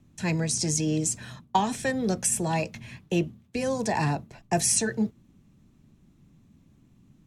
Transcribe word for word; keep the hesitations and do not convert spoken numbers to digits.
Alzheimer's disease often looks like a buildup of certain